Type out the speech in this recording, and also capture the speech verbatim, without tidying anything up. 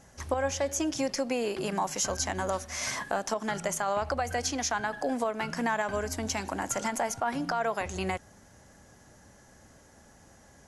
Որոշեցինք YouTube-ի իմ official channel-ով թողնել տեսալովակը, բայց դա չի նշանակում, որ մենք հնարավորություն չենք ունեցել։ Հենց այս պահին կարող էր լինել